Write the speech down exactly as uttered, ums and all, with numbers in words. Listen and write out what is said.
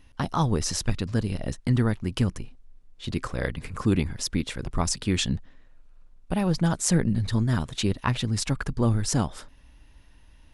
"I always suspected Lydia as indirectly guilty," she declared in concluding her speech for the prosecution, "but I was not certain until now that she had actually struck the blow herself."